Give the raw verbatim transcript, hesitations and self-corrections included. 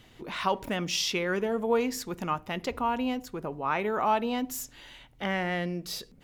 help them share their voice with an authentic audience, with a wider audience, and